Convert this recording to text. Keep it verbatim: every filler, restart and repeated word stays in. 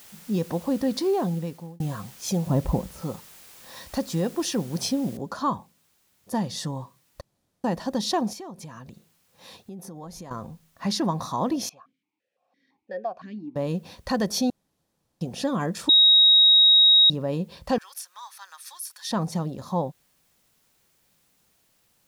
也不会对这样一位姑娘心怀叵测。她绝不是无亲无靠，再说在她的上校家里，因此我想还是往好里想。难道她以为她的亲挺身而出，以为她如此冒犯了福斯特上校以后